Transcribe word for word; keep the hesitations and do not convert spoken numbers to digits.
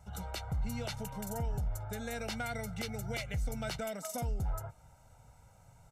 He up for parole, then let him out, I'm getting wet, that's on my daughter's soul.